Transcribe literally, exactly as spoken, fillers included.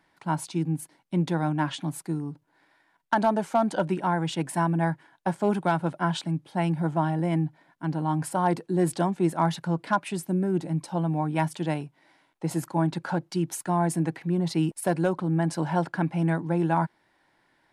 class students in Durrow National School. And on the front of the Irish Examiner, a photograph of Aisling playing her violin, and alongside Liz Dunphy's article captures the mood in Tullamore yesterday. This is going to cut deep scars in the community, said local mental health campaigner Ray Lark.